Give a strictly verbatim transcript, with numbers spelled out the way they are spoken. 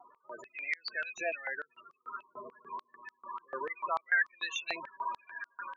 As you can hear, it's got a generator, a rooftop air conditioning.